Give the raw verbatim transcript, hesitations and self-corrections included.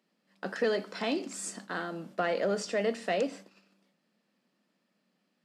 Acrylic Paints um, by Illustrated Faith.